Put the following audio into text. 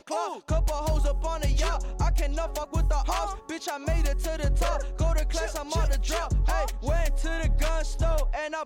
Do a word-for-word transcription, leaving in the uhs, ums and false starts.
club. Couple hoes up on the yacht. I cannot fuck with the ops. Bitch, I made it to the top. Go to class, I'm on the drop. Hey, went to the gun store and I